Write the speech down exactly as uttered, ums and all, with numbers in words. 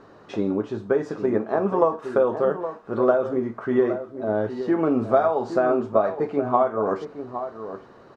machine, which is basically an envelope filter that allows me to create uh, human vowel sounds by picking harder or